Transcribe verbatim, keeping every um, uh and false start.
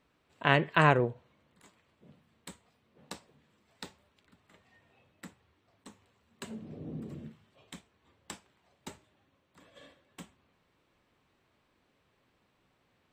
an arrow.